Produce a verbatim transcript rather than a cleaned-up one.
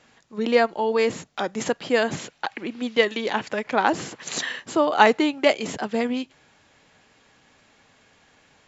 William always uh, disappears uh, immediately after class. So I think that is a very